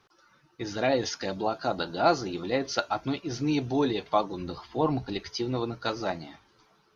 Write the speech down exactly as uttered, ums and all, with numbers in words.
Израильская блокада Газы является одной из наиболее пагубных форм коллективного наказания.